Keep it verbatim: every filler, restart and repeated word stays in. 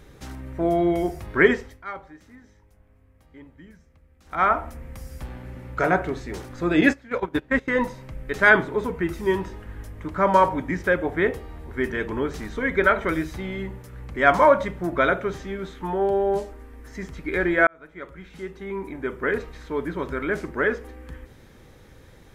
For breast abscesses, in these are galactosing. So the history of the patient at times also pertinent to come up with this type of a, of a diagnosis. So you can actually see there are multiple galactosing, small cystic areas that you're appreciating in the breast. So this was the left breast.